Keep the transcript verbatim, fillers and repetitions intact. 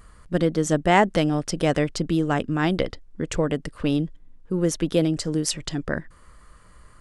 "But it is a bad thing altogether to be light-minded," retorted the queen, who was beginning to lose her temper.